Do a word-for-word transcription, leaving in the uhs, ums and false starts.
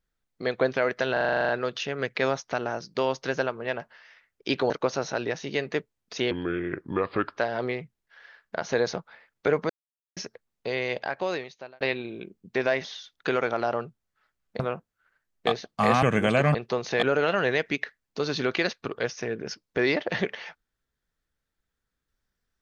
Me encuentro ahorita en la noche, me quedo hasta las dos tres de la mañana. Y como hacer cosas al día siguiente, sí me, me afecta a mí hacer eso. Pero pues eh, acabo de instalar el The Dice que lo regalaron. ¿No? Ah, Es, ah, es, lo regalaron. entonces, lo regalaron en Epic. Entonces, si lo quieres pr- este, des- pedir,